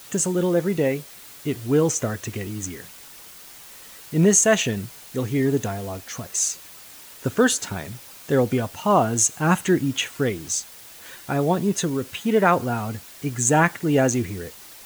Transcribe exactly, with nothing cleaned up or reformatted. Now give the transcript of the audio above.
Practice a little every day, it will start to get easier. In this session, you'll hear the dialogue twice. The first time, there will be a pause after each phrase. I want you to repeat it out loud exactly as you hear it.